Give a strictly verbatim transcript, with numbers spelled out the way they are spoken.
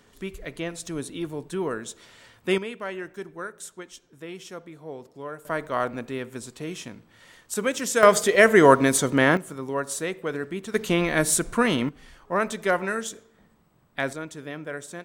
speak against you as evildoers, they may by your good works, which they shall behold, glorify God in the day of visitation. Submit yourselves to every ordinance of man for the Lord's sake, whether it be to the king as supreme, or unto governors as unto them that are sent